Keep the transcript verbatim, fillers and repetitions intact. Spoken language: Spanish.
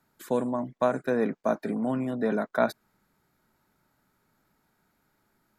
forman parte del patrimonio de la casa.